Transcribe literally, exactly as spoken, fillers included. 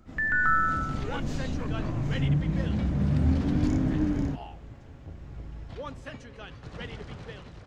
One sentry gun ready to be built. One sentry gun ready to be built.